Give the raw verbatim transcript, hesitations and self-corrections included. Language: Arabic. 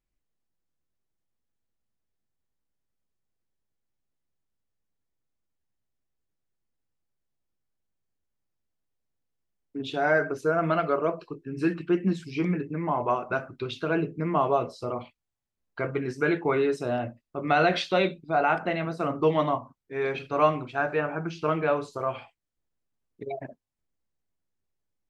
مش عارف، بس انا لما انا جربت كنت نزلت فيتنس وجيم الاتنين مع بعض، لا كنت بشتغل الاتنين مع بعض الصراحه. كانت بالنسبه لي كويسه يعني. طب مالكش طيب في العاب تانية مثلا دومنه، إيه، شطرنج، مش عارف ايه، انا بحب الشطرنج قوي الصراحه.